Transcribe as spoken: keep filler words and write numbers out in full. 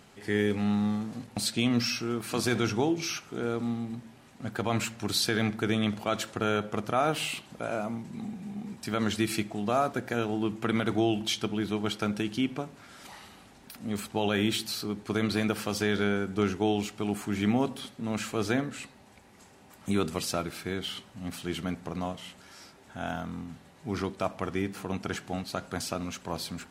Que hum, conseguimos fazer dois golos, hum, acabamos por ser um bocadinho empurrados para, para trás, hum, tivemos dificuldade, aquele primeiro golo destabilizou bastante a equipa. E o futebol é isto, podemos ainda fazer dois golos pelo Fujimoto, não os fazemos, e o adversário fez, infelizmente para nós. Um, o jogo está perdido, foram três pontos, há que pensar nos próximos.